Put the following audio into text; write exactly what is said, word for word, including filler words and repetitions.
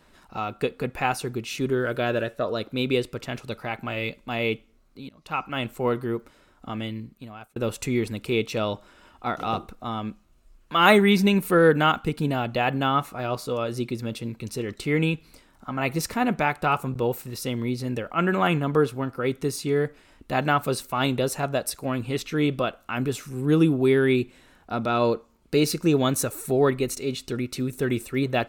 Uh, good good passer, good shooter, a guy that I felt like maybe has potential to crack my my you know top nine forward group. Um, and you know after those two years in the K H L are up. Um, my reasoning for not picking uh, Dadonov, I also uh, Zeke has mentioned considered Tierney. Um, and I just kind of backed off on both for the same reason. Their underlying numbers weren't great this year. Dadonov was fine, does have that scoring history, but I'm just really wary about basically once a forward gets to age thirty-two, thirty-three, that